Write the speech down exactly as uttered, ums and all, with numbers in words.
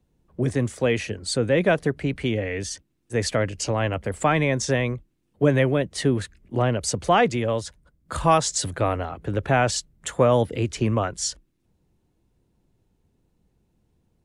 with inflation. So they got their P P As. They started to line up their financing. When they went to line up supply deals, costs have gone up in the past twelve, eighteen months.